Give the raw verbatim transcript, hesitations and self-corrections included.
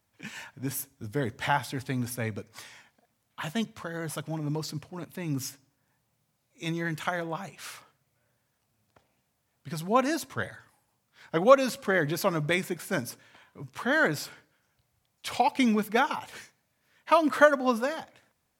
This is a very pastor thing to say, but I think prayer is like one of the most important things in your entire life. Because what is prayer? Like, what is prayer, just on a basic sense? Prayer is talking with God. How incredible is that?